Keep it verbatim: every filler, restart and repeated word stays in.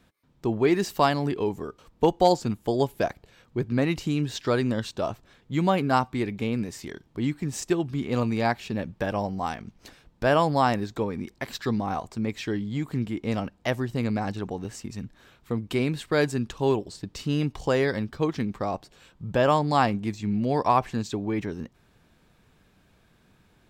The wait is finally over. Football's in full effect, with many teams strutting their stuff. You might not be at a game this year, but you can still be in on the action at BetOnline. BetOnline is going the extra mile to make sure you can get in on everything imaginable this season. From game spreads and totals to team, player, and coaching props, BetOnline gives you more options to wager than